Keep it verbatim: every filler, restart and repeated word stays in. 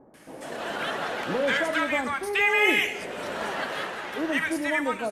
There's W gun, Stevie! Even Stevie Wonder.